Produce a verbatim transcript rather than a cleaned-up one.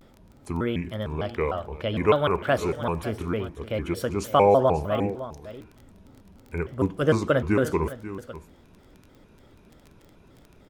three, and then let go. Okay, you don't want to press it. One, two, three. Okay, just, so just follow along. Ready? And it, what this is going to do is going to